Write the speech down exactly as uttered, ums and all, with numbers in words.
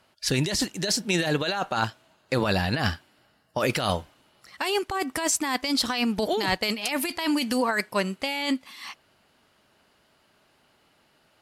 So, it doesn't, it doesn't mean dahil wala pa, eh wala na. O ikaw? Ay, yung podcast natin, tsaka yung book oh. natin, every time we do our content,